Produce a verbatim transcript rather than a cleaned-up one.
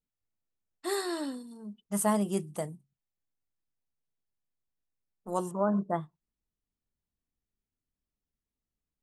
ده سهل جدا. والله ده.